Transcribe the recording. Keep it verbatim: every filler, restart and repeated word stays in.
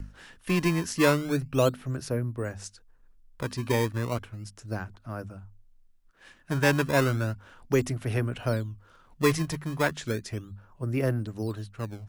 feeding its young with blood from its own breast, but he gave no utterance to that either. And then of Eleanor, waiting for him at home, waiting to congratulate him on the end of all his trouble.